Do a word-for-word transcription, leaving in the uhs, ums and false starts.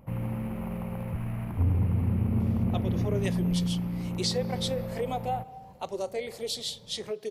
από το φόρο διαφήμισης. Εισέπραξε χρήματα από τα τέλη χρήσης συγχρονητικού.